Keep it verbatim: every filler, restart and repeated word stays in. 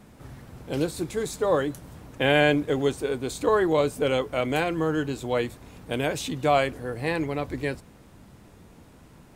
And this is a true story. And it was uh, the story was that a, a man murdered his wife, and as she died, her hand went up against